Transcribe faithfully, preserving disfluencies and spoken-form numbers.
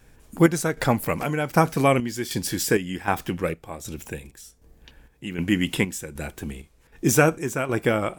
Where does that come from? I mean, I've talked to a lot of musicians who say you have to write positive things. Even B B King said that to me. Is that is that like a